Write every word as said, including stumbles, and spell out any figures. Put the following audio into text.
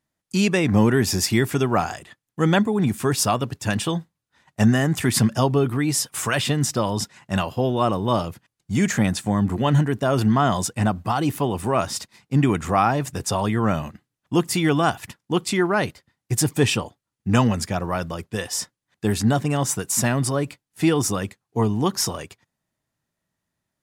eBay Motors is here for the ride. Remember when you first saw the potential? And then through some elbow grease, fresh installs, and a whole lot of love, you transformed one hundred thousand miles and a body full of rust into a drive that's all your own. Look to your left. Look to your right. It's official. No one's got a ride like this. There's nothing else that sounds like, feels like, or looks like